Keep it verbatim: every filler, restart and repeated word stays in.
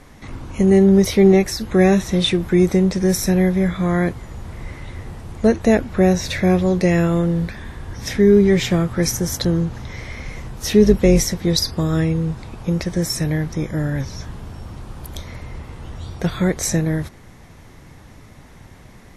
And then with your next breath, as you breathe into the center of your heart, let that breath travel down through your chakra system, through the base of your spine, into the center of the earth, the heart center.